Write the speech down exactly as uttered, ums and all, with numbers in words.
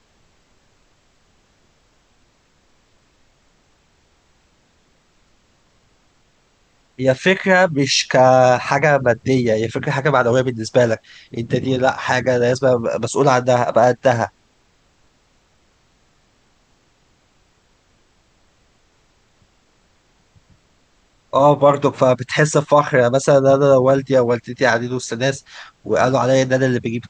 هي فكرة مش كحاجة مادية، هي فكرة حاجة معنوية بالنسبة لك. انت دي لا حاجة لازم أبقى مسؤول عنها، ابقى قدها. اه برضه فبتحس بفخر، يعني مثلا انا لو والدي او والدتي قاعدين وسط ناس وقالوا عليا ان انا اللي بجيب